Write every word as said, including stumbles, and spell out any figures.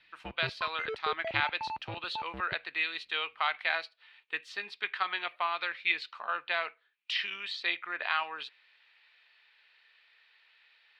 wonderful bestseller Atomic Habits, told us over at the Daily Stoic podcast that since becoming a father, he has carved out two sacred hours